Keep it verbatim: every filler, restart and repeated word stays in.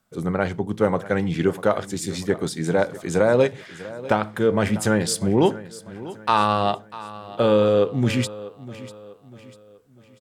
To znamená, že pokud tvoje matka není židovka a chceš si vzít jako z Izra- v Izraeli, tak máš víceméně smůlu a uh, můžeš